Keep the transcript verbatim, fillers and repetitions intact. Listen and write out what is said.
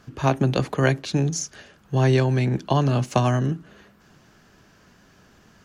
Department of Corrections, Wyoming Honor Farm.